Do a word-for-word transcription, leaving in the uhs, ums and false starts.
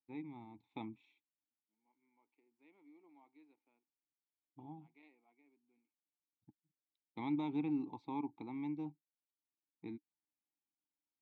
ازاي ما تفهمش؟ م- م- ك- زي ما بيقولوا معجزة فعلا. اه. عجائب عجائب الدنيا. كمان بقى غير الآثار والكلام من ده،